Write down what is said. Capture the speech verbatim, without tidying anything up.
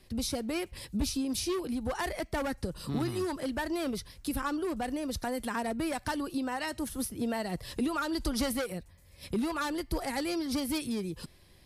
بالشباب باش يمشيوا لبؤر التوتر. واليوم البرنامج كيف عملوه برنامج قناة العربية قالوا إمارات وفلوس الإمارات، اليوم عملته الجزائر، اليوم عملته إعلام الجزائري.